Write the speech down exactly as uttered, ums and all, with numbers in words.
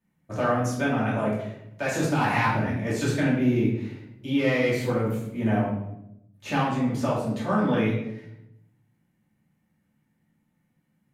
with our own spin on it, like, that's just not happening. It's just gonna be E A sort of, you know, challenging themselves internally